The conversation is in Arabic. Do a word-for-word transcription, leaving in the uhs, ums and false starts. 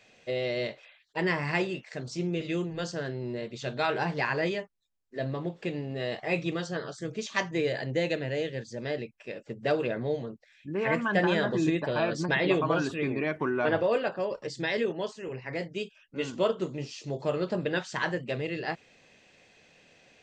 آه، انا ههيج خمسين مليون مثلا بيشجعوا الاهلي عليا، لما ممكن آه، اجي مثلا، اصل مفيش حد انديه جماهيريه غير الزمالك في الدوري عموما. ليه يا الحاجات عم؟ انت التانية عندك بسيطة، الاتحاد ماسك اسماعيلي يعتبر ومصري و... الاسكندريه ما انا كلها. بقول لك اهو، اسماعيلي ومصري والحاجات دي مش امم. برضو مش مقارنة بنفس عدد جماهير الاهلي.